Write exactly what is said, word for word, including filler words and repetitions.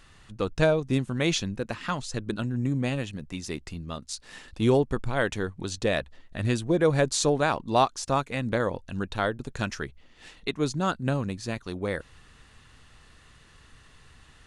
the hotel the information that the house had been under new management these eighteen months. The old proprietor was dead, and his widow had sold out lock, stock, and barrel and retired to the country. It was not known exactly where.